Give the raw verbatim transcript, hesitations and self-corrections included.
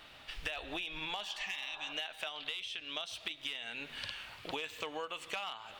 that we must have, and that foundation must begin with the Word of God.